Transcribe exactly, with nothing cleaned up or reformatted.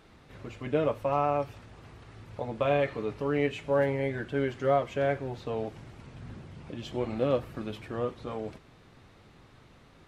which we done a five on the back with a three inch spring hanger, two inch drop shackle, so it just wasn't enough for this truck. So